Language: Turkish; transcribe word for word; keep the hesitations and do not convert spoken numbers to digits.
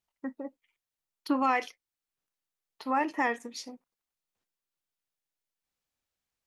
Tuval. Tuval tarzı bir şey.